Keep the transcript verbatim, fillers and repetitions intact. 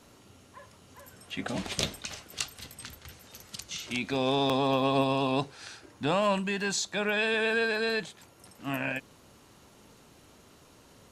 Chico? Chico, don't be discouraged. All right.